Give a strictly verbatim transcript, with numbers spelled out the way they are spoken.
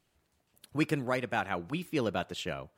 We can write about how we feel about the show